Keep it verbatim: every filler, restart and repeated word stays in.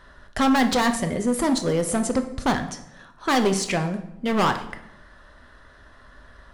Comrade Jackson is essentially a sensitive plant, highly strung, neurotic.